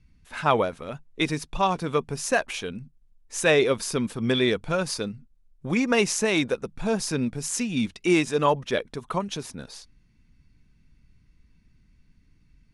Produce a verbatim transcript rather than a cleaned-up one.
However, it is part of a perception, say of some familiar person. We may say that the person perceived is an object of consciousness.